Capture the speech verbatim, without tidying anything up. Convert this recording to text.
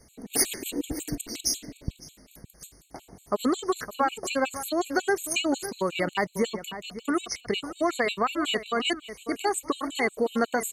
Много превосходных условия отдел. Ключ, прихожая, ванная, туалет и просторная комната с